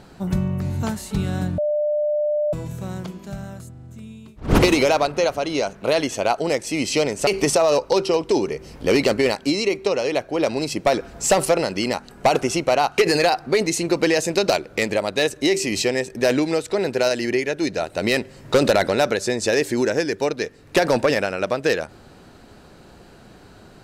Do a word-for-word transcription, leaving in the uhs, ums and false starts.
Erika La Pantera Farías realizará una exhibición en San... este sábado ocho de octubre. La bicampeona y directora de la Escuela Municipal San Fernandina participará, que tendrá veinticinco peleas en total, entre amateurs y exhibiciones de alumnos con entrada libre y gratuita. También contará con la presencia de figuras del deporte que acompañarán a la Pantera.